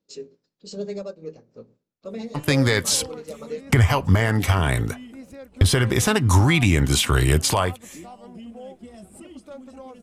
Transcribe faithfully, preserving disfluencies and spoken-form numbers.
something that's going to help mankind. Instead of, it's not a greedy industry. It's like